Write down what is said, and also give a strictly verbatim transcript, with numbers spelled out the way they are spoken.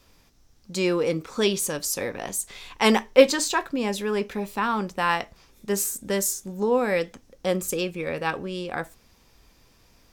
do in place of service. And it just struck me as really profound that this this Lord and Savior that we are